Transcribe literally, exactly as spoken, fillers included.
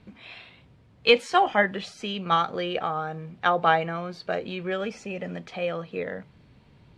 It's so hard to see motley on albinos, but you really see it in the tail here.